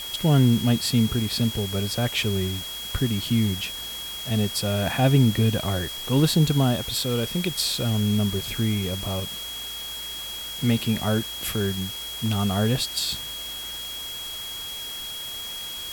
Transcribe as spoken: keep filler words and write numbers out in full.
This one might seem pretty simple, but it's actually pretty huge, and it's uh, having good art. Go listen to my episode, I think it's um, number three, about making art for non-artists.